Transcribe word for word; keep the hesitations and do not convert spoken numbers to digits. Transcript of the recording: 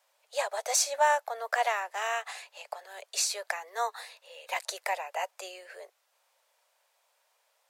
いや、私はこのカラーが、えー、このいっしゅうかんの、えー、ラッキーカラーだっていうふう